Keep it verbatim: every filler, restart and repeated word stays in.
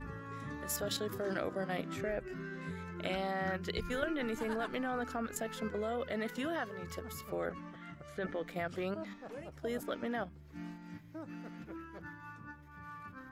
especially for an overnight trip. And if you learned anything, let me know in the comment section below. And if you have any tips for simple camping, please let me know.